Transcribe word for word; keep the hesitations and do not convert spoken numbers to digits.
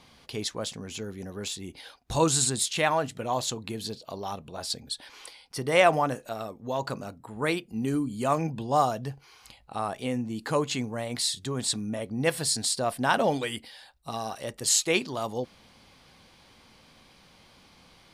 Case Western Reserve University poses its challenge, but also gives it a lot of blessings. Today, I want to uh, welcome a great new young blood uh, in the coaching ranks, doing some magnificent stuff, not only uh, at the state level,